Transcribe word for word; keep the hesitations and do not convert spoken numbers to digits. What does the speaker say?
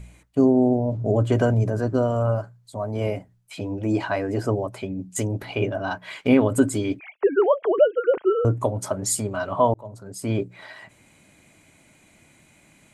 就我觉得你的这个专业挺厉害的，就是我挺敬佩的啦，因为我自己是工程系嘛，然后工程系